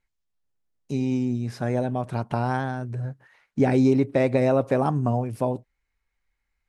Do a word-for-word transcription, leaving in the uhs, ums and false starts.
Isso, aí ela é maltratada. E aí ele pega ela pela mão e volta.